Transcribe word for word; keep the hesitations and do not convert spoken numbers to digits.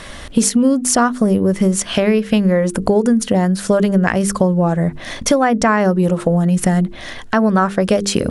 He smoothed softly with his hairy fingers the golden strands floating in the ice-cold water. "Till I die, O beautiful one," he said, "I will not forget you."